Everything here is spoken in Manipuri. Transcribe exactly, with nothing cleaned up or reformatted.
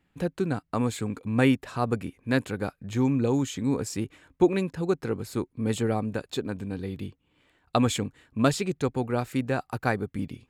ꯌꯥꯟꯊꯠꯇꯨꯅ ꯑꯃꯁꯨꯡ ꯃꯩ ꯊꯥꯕꯒꯤ ꯅꯠꯇ꯭ꯔꯒ ꯓꯨꯝ ꯂꯧꯎ ꯁꯤꯡꯎ ꯑꯁꯤ ꯄꯨꯛꯅꯤꯡ ꯊꯧꯒꯠꯇ꯭ꯔꯕꯁꯨ ꯃꯤꯖꯣꯔꯥꯝꯗ ꯆꯠꯅꯗꯨꯅ ꯂꯩꯔꯤ꯫ ꯑꯃꯁꯨꯡ ꯃꯁꯤꯒꯤ ꯇꯣꯄꯣꯒ꯭ꯔꯥꯐꯤꯗ ꯑꯀꯥꯏꯕ ꯄꯤꯔꯤ꯫